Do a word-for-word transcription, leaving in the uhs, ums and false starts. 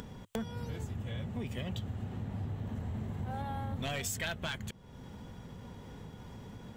Yes, you can. No, you can't. Uh, nice, got back to